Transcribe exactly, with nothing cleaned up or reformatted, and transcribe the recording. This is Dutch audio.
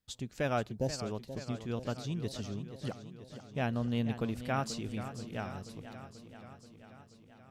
is natuurlijk veruit het beste wat hij tot nu toe had laten zien dit seizoen. Ja, ja en dan in de kwalificatie. Of ja, het,